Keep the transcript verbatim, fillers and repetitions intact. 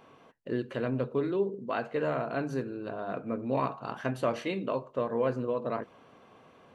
الكلام ده كله، وبعد كده انزل آه، بمجموعة خمسة وعشرين، ده اكتر وزن بقدر عليه.